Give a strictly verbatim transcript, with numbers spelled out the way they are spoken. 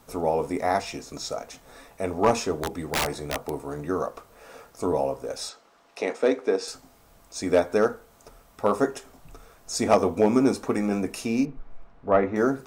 through all of the ashes and such. And Russia will be rising up over in Europe through all of this. Can't fake this. See that there? Perfect. See how the woman is putting in the key right here